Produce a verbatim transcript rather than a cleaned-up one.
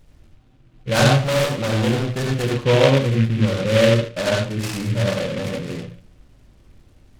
Last night, my little sister crawled into my bed after she had a headache.